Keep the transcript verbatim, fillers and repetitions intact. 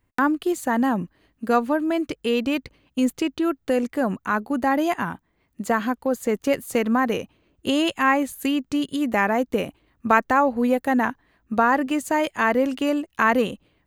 ᱟᱢ ᱠᱤ ᱥᱟᱱᱟᱢᱜᱚᱣᱚᱨᱢᱮᱱᱴᱼᱮᱰᱮᱰ ᱤᱱᱥᱴᱤᱴᱤᱭᱩᱴ ᱛᱟᱹᱞᱠᱟᱹᱢ ᱟᱹᱜᱩ ᱫᱟᱲᱮᱭᱟᱜᱼᱟ ᱡᱟᱦᱟᱸᱠᱚ ᱥᱮᱪᱮᱫ ᱥᱮᱨᱢᱟᱨᱮ ᱮ ᱟᱭ ᱥᱤ ᱴᱤ ᱤ ᱫᱟᱨᱟᱭᱛᱮ ᱵᱟᱛᱟᱣ ᱦᱩᱭ ᱟᱠᱟᱱᱟ ᱵᱟᱨᱜᱮᱥᱟᱭ ᱟᱨᱮᱜᱮᱞ ᱟᱨᱮ